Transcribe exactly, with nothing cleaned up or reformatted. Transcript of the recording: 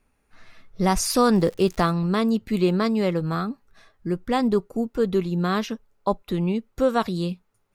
La sonde étant manipulée manuellement, le plan de coupe de l'image obtenu peut varier.